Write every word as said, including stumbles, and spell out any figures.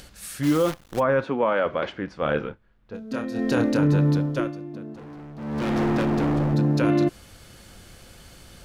für Wire-to-Wire beispielsweise.